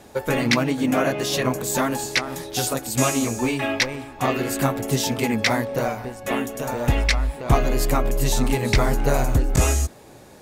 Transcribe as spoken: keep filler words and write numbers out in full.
If it ain't money, you know that this shit don't concern us. Just like this money and weed, all of this competition getting burnt up. All of this competition getting burnt up.